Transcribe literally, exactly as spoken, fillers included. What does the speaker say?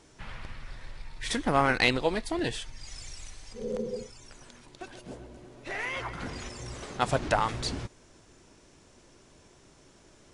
Stimmt, da war mein Einraum jetzt noch nicht. Ah, verdammt.